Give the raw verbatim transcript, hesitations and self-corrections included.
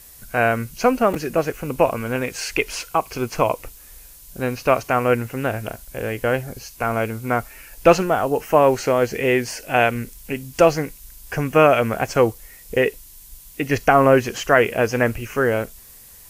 Um, sometimes it does it from the bottom and then it skips up to the top and then starts downloading from there. No, there you go, it's downloading from now. Doesn't matter what file size it is, um, it doesn't convert them at all. It it just downloads it straight as an M P three.